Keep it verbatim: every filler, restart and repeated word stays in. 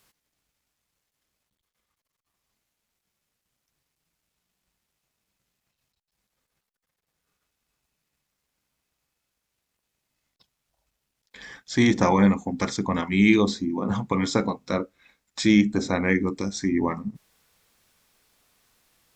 Sí, está bueno juntarse con amigos y bueno, ponerse a contar chistes, anécdotas y bueno,